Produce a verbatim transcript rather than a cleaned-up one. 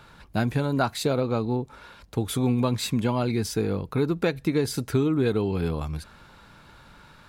남편은 낚시하러 가고 독서공방 심정 알겠어요. 그래도 백디가 있어 덜 외로워요 하면서.